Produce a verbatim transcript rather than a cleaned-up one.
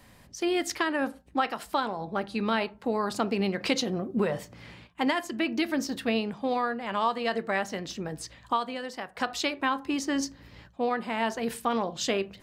See, it's kind of like a funnel, like you might pour something in your kitchen with. And that's a big difference between horn and all the other brass instruments. All the others have cup-shaped mouthpieces. Horn has a funnel-shaped